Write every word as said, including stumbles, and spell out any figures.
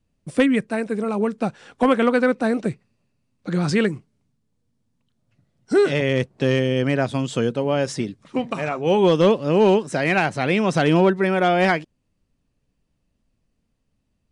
Fabi, esta gente tiene la vuelta. Come, ¿qué es lo que tiene esta gente? Para que vacilen. Este, mira, Sonso, yo te voy a decir. Mira, Gogo, do, do, o sea, mira, salimos, salimos por primera vez aquí.